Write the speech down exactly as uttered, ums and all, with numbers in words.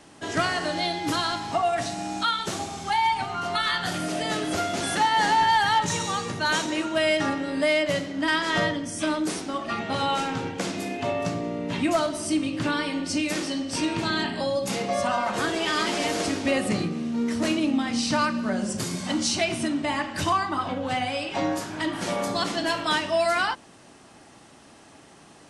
Driving in my Porsche on the way of my pursuit. So you won't find me wailing late at night in some smoky bar. You won't see me crying tears into my old guitar. Honey, I am too busy cleaning my chakras and chasing bad karma away and fluffing up my aura.